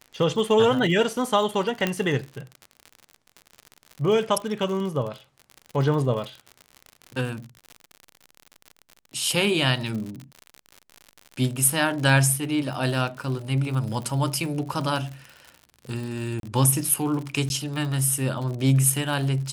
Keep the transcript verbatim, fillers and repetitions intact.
Çalışma sorularının da yarısını sağda soracağım kendisi belirtti. Böyle tatlı bir kadınımız da var. Hocamız da var. Ee, şey yani bilgisayar dersleriyle alakalı ne bileyim matematiğin bu kadar e, basit sorulup geçilmemesi ama bilgisayarı halledeceğim